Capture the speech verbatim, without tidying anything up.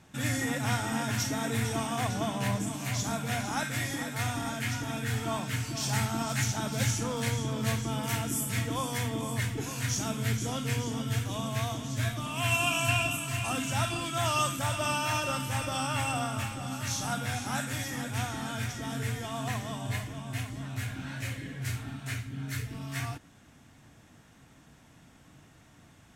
شب علی اکبریا شب شب شور و مستی و شب جنون آشقاست عجبونا خبر خبر شب علی اکبریا